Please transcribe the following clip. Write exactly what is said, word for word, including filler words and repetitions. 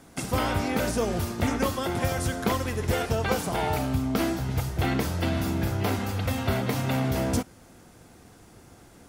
Five years old, you know my parents are gonna be the death of us all.